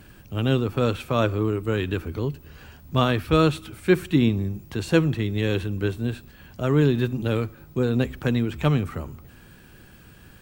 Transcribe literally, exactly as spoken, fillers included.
I know the first five were very difficult. My first fifteen to seventeen years in business, I really didn't know where the next penny was coming from.